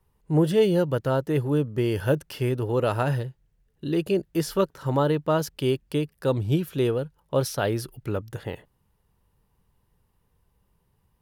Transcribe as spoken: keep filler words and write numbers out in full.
मुझे यह बताते हुए बेहद खेद हो रहा है, लेकिन इस वक्त हमारे पास केक के कम ही फ़्लेवर और साइज़ उपलब्ध हैं।